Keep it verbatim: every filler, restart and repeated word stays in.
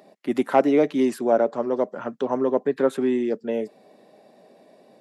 कि दिखा दीजिएगा कि ये इशू आ रहा है, तो हम लोग अप हम तो हम लोग अपनी तरफ से भी अपने